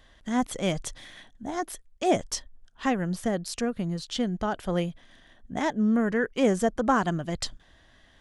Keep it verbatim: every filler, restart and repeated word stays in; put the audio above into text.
"That's it. That's it," Hiram said, stroking his chin thoughtfully. "That murder is at the bottom of it."